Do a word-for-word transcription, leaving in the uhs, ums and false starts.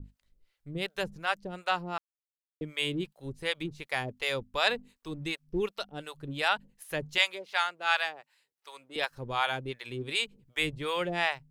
में दस्सना चांह्‌दा हा जे मेरी कुसै बी शिकायतै उप्पर तुं'दी तुर्त अनुक्रिया सच्चैं गै शानदार ऐ। तुं'दी अखबारा दी डलीवरी बेजोड़ ऐ।